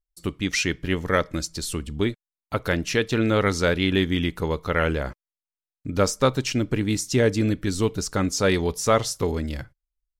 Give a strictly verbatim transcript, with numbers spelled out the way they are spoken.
наступившие превратности судьбы, окончательно разорили великого короля. Достаточно привести один эпизод из конца его царствования,